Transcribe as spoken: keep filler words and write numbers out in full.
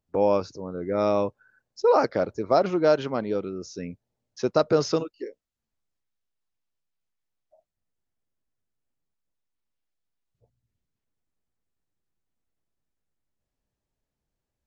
Boston é legal. Sei lá, cara, tem vários lugares maneiros assim. Você tá pensando o quê?